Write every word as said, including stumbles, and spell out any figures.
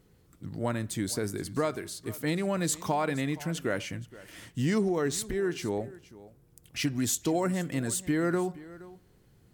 one and two says this, brothers, if anyone is caught in any transgression, you who are spiritual should restore him in a spiritual